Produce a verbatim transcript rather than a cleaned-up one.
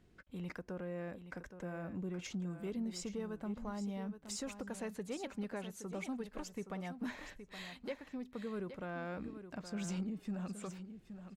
или которые или как-то которые были очень неуверены в себе в этом плане. Все, что касается денег, мне кажется, должно быть просто и понятно. Я как-нибудь поговорю про обсуждение финансов.